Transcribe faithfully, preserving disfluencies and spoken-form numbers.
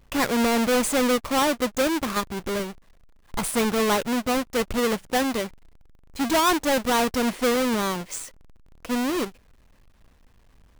Can't remember a single cloud that dimmed the happy blue, a single lightning bolt or peal of thunder, to daunt our bright unfailing lives. Can you?